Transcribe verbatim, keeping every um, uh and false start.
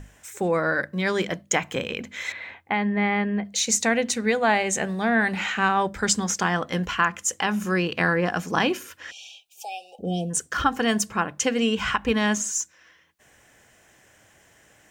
for nearly a decade. And then she started to realize and learn how personal style impacts every area of life, from one's confidence, productivity, happiness.